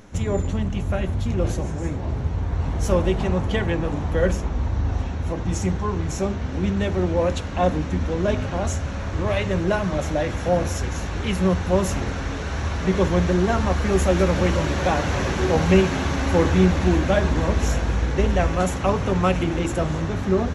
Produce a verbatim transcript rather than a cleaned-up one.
twenty or twenty-five kilos of weight. So they cannot carry an adult person. For this simple reason, we never watch adult people like us riding llamas like horses. It's not possible. Because when the llama feels a lot of weight on the back, or maybe for being pulled by ropes, the llamas automatically lays down on the floor